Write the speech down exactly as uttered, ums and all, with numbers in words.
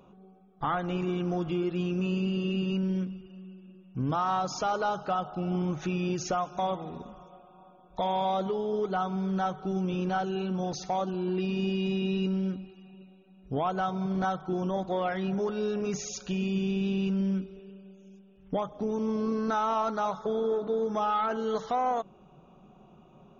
عن المجرمين ما سلككم في سقر قالوا لم نك من المصلين ولم نك نطعم المسكين وكنا نخوض مع الخائضين